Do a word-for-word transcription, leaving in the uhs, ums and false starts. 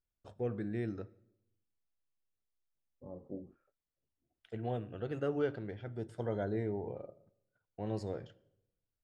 اخبار بالليل ده. معرفوش. المهم الراجل ده ابويا كان بيحب يتفرج عليه و... وانا صغير.